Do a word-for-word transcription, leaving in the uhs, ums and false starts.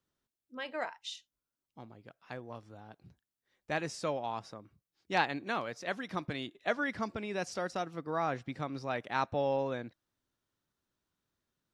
my garage. Oh my God. I love that. That is so awesome. Yeah. And no, it's every company, every company that starts out of a garage becomes like Apple and